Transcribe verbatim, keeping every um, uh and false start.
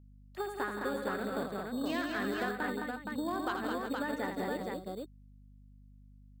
ସାଙ୍ଗ ଜଣକ ନିଆଁ ଆଣିବା ପାଇଁ ଧୂଆଁ ବାହାରୁଥିବା ଜାଗାରେ